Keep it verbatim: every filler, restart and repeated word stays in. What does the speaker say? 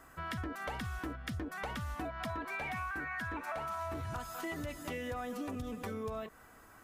असल के यही दुआ